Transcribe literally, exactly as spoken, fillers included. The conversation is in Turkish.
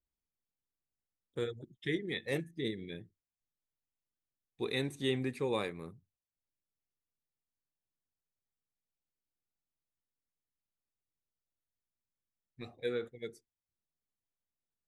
Ee, bu şey mi? Endgame mi? Bu Endgame'deki olay mı? Heh, evet, evet.